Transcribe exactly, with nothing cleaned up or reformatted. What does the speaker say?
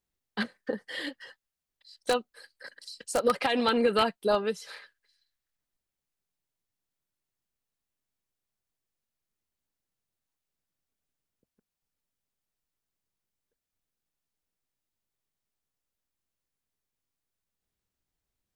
Ich glaube, das hat noch kein Mann gesagt, glaube ich.